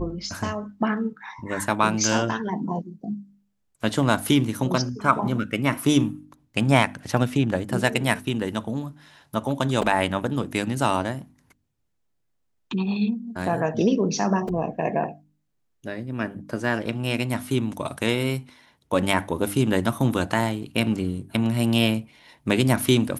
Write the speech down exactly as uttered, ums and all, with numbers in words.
sao băng. Rồi sao băng Sao cơ. băng là bài gì ta? Nói chung là phim thì không Rồi quan sao trọng, nhưng băng. mà cái nhạc phim, cái nhạc ở trong cái phim đấy, thật ra cái Ừ. nhạc phim đấy nó cũng nó cũng có nhiều bài nó vẫn nổi tiếng đến giờ đấy. À, rồi Đấy. rồi chỉ biết quần sao băng rồi rồi rồi. Đấy, nhưng mà thật ra là em nghe cái nhạc phim của cái của nhạc của cái phim đấy nó không vừa tai. Em thì em hay nghe mấy cái nhạc phim kiểu